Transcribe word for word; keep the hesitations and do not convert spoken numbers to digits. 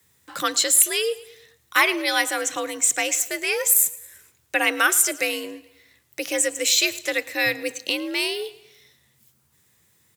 consciously. I didn't realize I was holding space for this, but I must have been, because of the shift that occurred within me